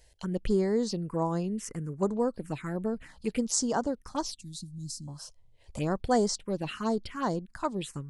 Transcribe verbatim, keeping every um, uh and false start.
On the piers and groins and the woodwork of the harbor, you can see other clusters of mussels. They are placed where the high tide covers them.